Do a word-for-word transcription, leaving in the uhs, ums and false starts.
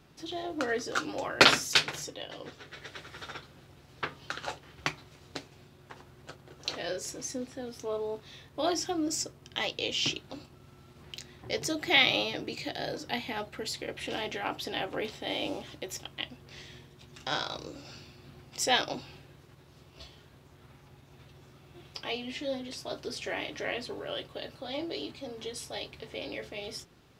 Or is it more sensitive? Because since I was little, I always have this eye issue. It's okay because I have prescription eye drops and everything. It's fine. Um, so I usually just let this dry. It dries really quickly, but you can just like fan your face